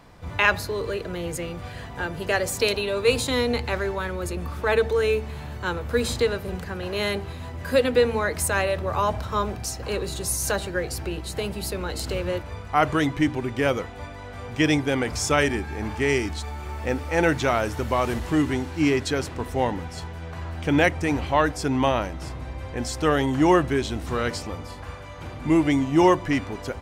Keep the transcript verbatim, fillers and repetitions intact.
Absolutely amazing. Um, he got a standing ovation. Everyone was incredibly um, appreciative of him coming in. Couldn't have been more excited. We're all pumped. It was just such a great speech. Thank you so much, David. I bring people together, getting them excited, engaged, and energized about improving E H S performance, connecting hearts and minds, and stirring your vision for excellence, moving your people to